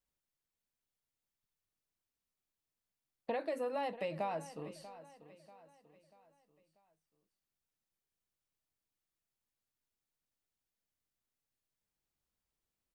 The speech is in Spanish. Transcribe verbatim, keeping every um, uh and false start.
Creo que esa es la de Pegasus.